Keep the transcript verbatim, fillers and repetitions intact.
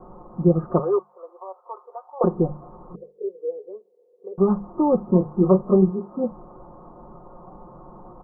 Девушка выучила его от корки до корки. Могла с точностью воспроизвести